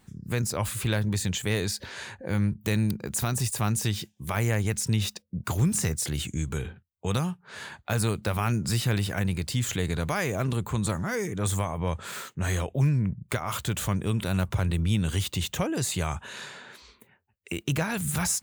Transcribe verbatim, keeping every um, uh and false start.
wenn es auch vielleicht ein bisschen schwer ist, ähm, denn zwanzig zwanzig war ja jetzt nicht grundsätzlich übel, oder? Also da waren sicherlich einige Tiefschläge dabei. Andere Kunden sagen, hey, das war aber, naja, ungeachtet von irgendeiner Pandemie ein richtig tolles Jahr. Egal, was